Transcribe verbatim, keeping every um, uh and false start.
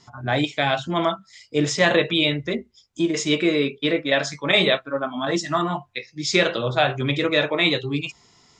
la hija a su mamá, él se arrepiente y decide que quiere quedarse con ella, pero la mamá dice, no, no, es cierto, o sea, yo me quiero quedar con ella, tú viniste.